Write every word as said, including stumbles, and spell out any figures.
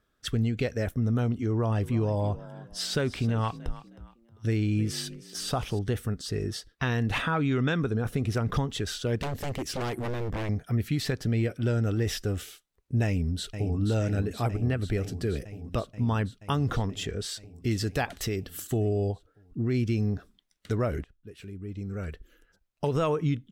It's when you get there, from the moment you arrive, you are soaking up these subtle differences, and how you remember them, I think, is unconscious. So I don't think it's like remembering. I mean, if you said to me, learn a list of names or learn a li- I would never be able to do it. But my unconscious is adapted for reading the road, literally reading the road. Although you